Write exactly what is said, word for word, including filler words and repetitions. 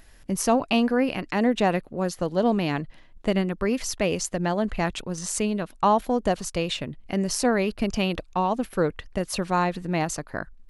And so angry and energetic was the little man that in a brief space the melon patch was a scene of awful devastation, and the surrey contained all the fruit that survived the massacre.